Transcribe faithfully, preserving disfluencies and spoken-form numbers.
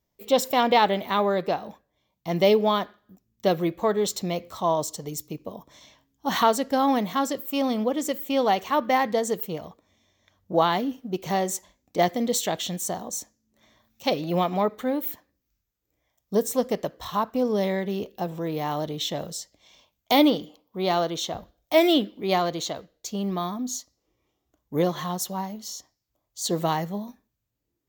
just found out an hour ago, and they want the reporters to make calls to these people. Oh, how's it going? How's it feeling? What does it feel like? How bad does it feel? Why? Because death and destruction sells. Okay, you want more proof? Let's look at the popularity of reality shows. Any reality show, any reality show, Teen Moms, Real Housewives, Survival,